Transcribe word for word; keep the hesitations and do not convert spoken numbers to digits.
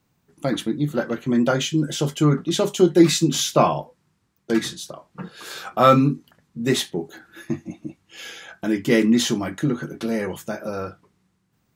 Thanks, Mickey, for that recommendation. It's off to a, it's off to a decent start. Decent start. Um, this book, and again, this will make. Look at the glare off that uh,